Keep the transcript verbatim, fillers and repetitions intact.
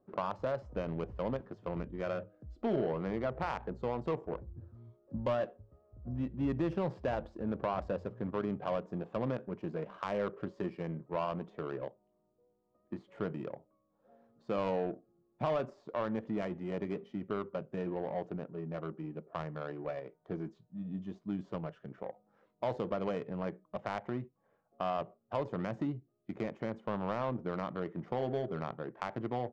process than with filament, because filament you gotta spool and then you gotta pack and so on and so forth. But the, the additional steps in the process of converting pellets into filament, which is a higher precision raw material, is trivial. So pellets are a nifty idea to get cheaper, but they will ultimately never be the primary way, because it's you just lose so much control. Also, by the way, in like a factory, uh, pellets are messy. You can't transfer them around. They're not very controllable. They're not very packageable.